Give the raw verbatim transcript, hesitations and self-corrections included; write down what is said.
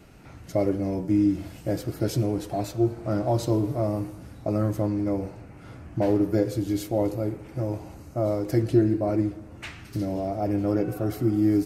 Try to, you know, be as professional as possible. And also, um, I learned from, you know, my older vets as just far as like, you know, uh, taking care of your body. You know, I, I didn't know that the first few years.